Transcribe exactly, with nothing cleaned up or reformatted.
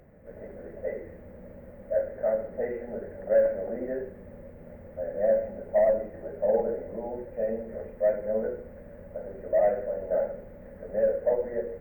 particular case. After consultation with the congressional leaders, I am asking the parties to withhold any rules change or strike notice until July twenty-ninth, to permit appropriate